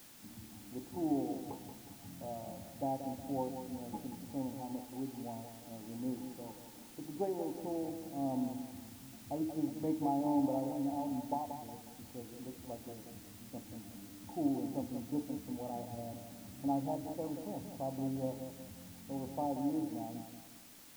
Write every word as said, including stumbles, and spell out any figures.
the tool uh, back and forth, you know, to determine how much wood you want uh, removed. So it's a great little tool. Um, I used to make my own, but I went out and bought it because it looks like a, something cool and something different from what I had. And I've had this ever since, probably uh, over five years now.